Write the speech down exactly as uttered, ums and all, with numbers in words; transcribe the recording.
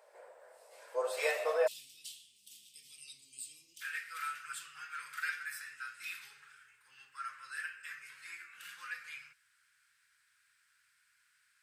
por ciento de...